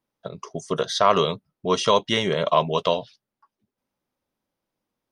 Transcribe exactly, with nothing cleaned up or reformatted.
等屠夫的砂轮磨削边缘而磨刀。